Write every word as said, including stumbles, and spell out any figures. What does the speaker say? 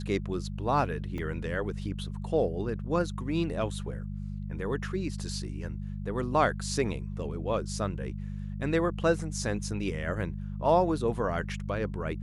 landscape was blotted here and there with heaps of coal, it was green elsewhere, and there were trees to see, and there were larks singing, though it was Sunday, and there were pleasant scents in the air, and all was overarched by a bright